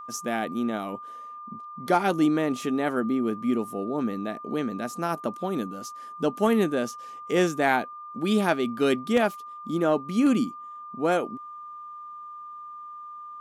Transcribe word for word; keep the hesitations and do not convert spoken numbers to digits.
that, you know, godly men should never be with beautiful women. That women. That's not the point of this. The point of this is that we have a good gift, you know, beauty. What